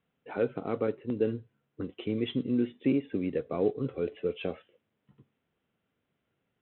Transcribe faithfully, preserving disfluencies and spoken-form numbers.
metallverarbeitenden und chemischen Industrie sowie der Bau- und Holzwirtschaft.